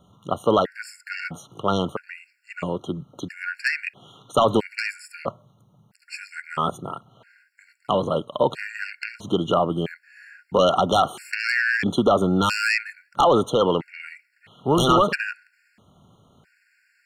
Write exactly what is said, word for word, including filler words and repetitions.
I feel like this is God's plan for me, you know, to, to do entertainment. Because I was doing crazy stuff. No, it's not. I was like, okay, let's get a job again. But I got fired in two thousand nine. I was a terrible employee. What was the what?